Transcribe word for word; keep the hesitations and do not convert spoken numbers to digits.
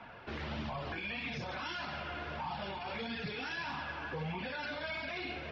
और दिल्ली की सरकार आतंकवादियों ने चिल्लाया तो मुझे ना छोड़ेगा नहीं।